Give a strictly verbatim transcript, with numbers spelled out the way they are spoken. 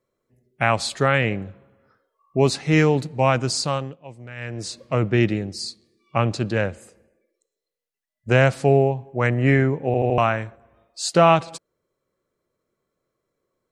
Our straying was healed by the Son of Man's obedience unto death. Therefore, when you or I start to